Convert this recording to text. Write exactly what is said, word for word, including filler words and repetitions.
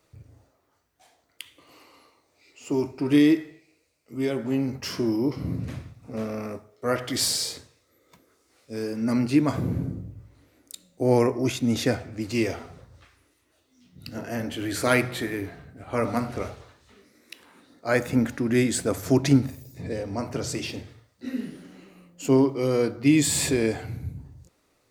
So today we are going to uh, practice uh, Namjima or Ushnisha Vijaya uh, and recite uh, her mantra. I think today is the fourteenth uh, mantra session. So uh, these uh,